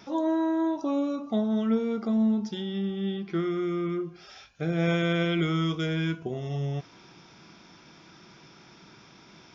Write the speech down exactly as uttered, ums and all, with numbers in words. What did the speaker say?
Prends, reprends le cantique, elle répond.